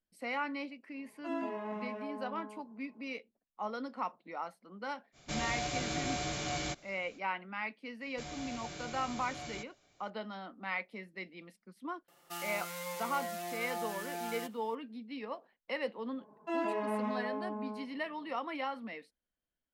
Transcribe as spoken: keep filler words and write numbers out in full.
Seyhan Nehri kıyısı dediğin zaman çok büyük bir alanı kaplıyor aslında. Merkezin e, yani merkeze yakın bir noktadan başlayıp Adana merkez dediğimiz kısmı e, daha şeye doğru, ileri doğru gidiyor. Evet, onun uç kısımlarında biciciler oluyor ama yaz mevsimi.